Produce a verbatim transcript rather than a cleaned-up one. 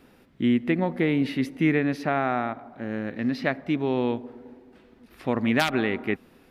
Y tengo que insistir en, esa, eh, en ese activo formidable que